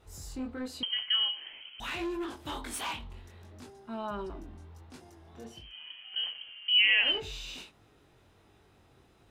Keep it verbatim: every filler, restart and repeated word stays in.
Super, super. Why are you not focusing? Um, this fish.